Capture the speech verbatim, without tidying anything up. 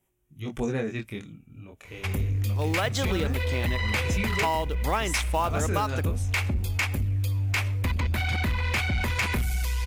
yo podría decir que lo que, lo que allegedly a mechanic called Ryan's father about the